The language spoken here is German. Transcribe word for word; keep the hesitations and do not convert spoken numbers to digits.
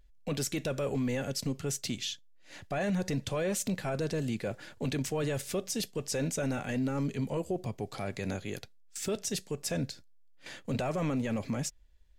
Und es geht dabei um mehr als nur Prestige. Bayern hat den teuersten Kader der Liga und im Vorjahr vierzig Prozent seiner Einnahmen im Europapokal generiert. vierzig Prozent. Und da war man ja noch Meister.